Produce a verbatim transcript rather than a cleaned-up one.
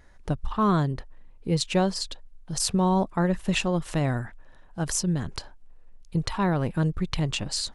The pond is just a small artificial affair of cement, entirely unpretentious.